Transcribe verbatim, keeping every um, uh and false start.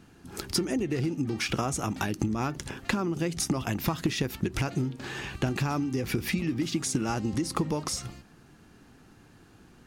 Zum Ende der Hindenburgstraße am Alten Markt kam rechts noch ein Fachgeschäft mit Platten, dann kam der für viele wichtigste Laden Discobox,